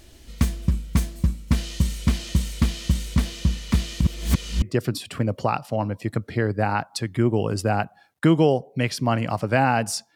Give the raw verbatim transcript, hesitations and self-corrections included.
Difference between the platform, if you compare that to Google, is that Google makes money off of ads